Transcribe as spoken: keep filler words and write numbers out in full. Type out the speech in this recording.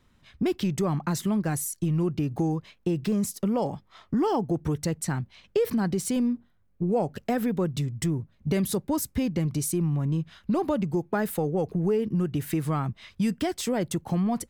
Make e do am as long as e no dey go against law. Law go protect am. If na the same work everybody do, dem suppose pay dem the same money. Nobody go kpai for work wey no dey favor am. You get right to comot